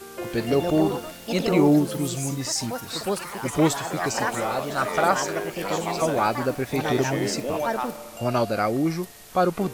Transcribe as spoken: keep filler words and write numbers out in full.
Pedro Leopoldo, entre outros municípios. O posto fica situado na praça ao lado da Prefeitura Municipal. Ronaldo Araújo, para o Poder.